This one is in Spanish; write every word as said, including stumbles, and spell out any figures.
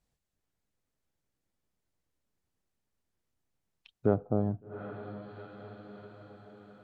Ya está bien.